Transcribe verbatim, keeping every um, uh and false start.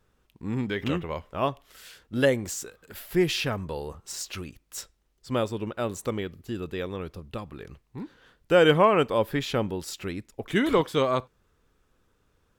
Mm, det är klart mm. det var. Ja. Längs Fishamble Street, som är alltså de äldsta medeltida delarna utav Dublin. Mm. Där i hörnet av Fishamble Street. Och kul också att